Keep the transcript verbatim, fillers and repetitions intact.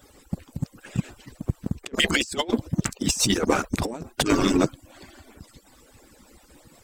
Camille Brissot, ici à ma droite.